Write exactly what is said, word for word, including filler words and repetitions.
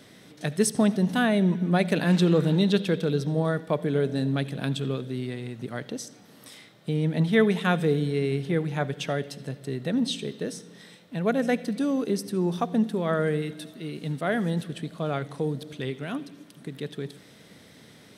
At this point in time, Michelangelo the Ninja Turtle is more popular than Michelangelo the, uh, the artist. Um, and here we have a, uh, here we have a chart that uh, demonstrates this. And what I'd like to do is to hop into our uh, environment, which we call our code playground. You could get to it.